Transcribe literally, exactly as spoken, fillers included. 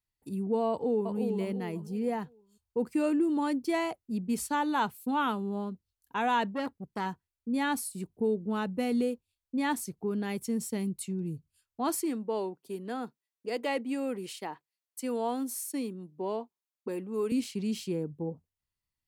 ìwọ̀-oòrùn ilẹ̀ Nàìjíríà. Òkè Olúmọ jẹ́ ìbísálà fún àwọn ará Abẹ́òkúta ní àsìkò ogun abẹ́lé ní àsìkò nineteenth century. Wọ́n sì ń bọ òkè náà gẹ́gẹ́ bí òrìṣà tí wọ́n sì ń bọ́ pẹ̀lú oríṣiríṣi ẹbọ.